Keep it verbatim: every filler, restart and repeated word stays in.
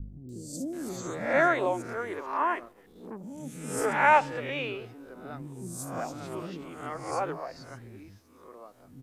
A very long period of time. There has to be, well, or otherwise.